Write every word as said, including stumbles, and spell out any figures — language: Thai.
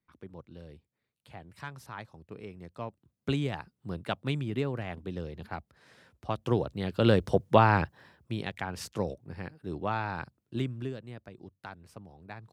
ไปหมดเลยแขนข้างซ้ายของตัวเองเนี่ยก็เปรี้ยเหมือนกับไม่มีเรี่ยวแรงไปเลยนะครับพอตรวจเนี่ยก็เลยพบว่ามีอาการสโตรกนะฮะหรือว่าริ่มเลือดเนี่ยไปอุดตันสมองด้าน